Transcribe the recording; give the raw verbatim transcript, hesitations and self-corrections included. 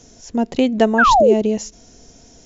смотреть домашний арест